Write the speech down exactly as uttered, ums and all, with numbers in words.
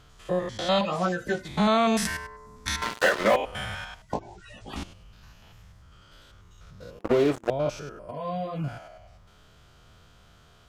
First down, one hundred fifty pounds. Grab it up. Wave washer on.